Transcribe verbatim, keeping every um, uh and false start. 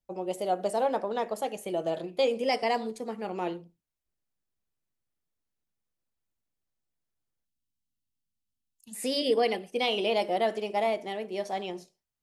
Como que se lo empezaron a poner una cosa que se lo derrite y tiene la cara mucho más normal. Sí, bueno, Cristina Aguilera, que ahora tiene cara de tener veintidós años.